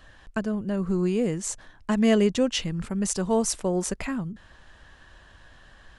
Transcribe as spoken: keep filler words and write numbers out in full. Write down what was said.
I don't know who he is. I merely judge him from Mister Horsfall's account.